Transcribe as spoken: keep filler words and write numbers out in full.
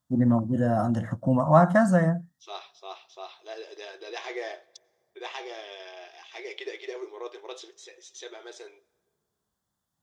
واللي موجودة عند الحكومة وهكذا يعني. صح، صح، صح. لا، لأ، ده ده ده حاجة ده حاجة حاجة كده أكيد أوي. الإمارات الإمارات س س سابقة مثلًا